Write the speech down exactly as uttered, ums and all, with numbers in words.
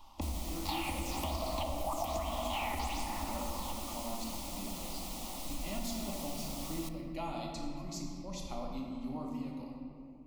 The A M P simple phone is a guide to increasing horsepower in your vehicle.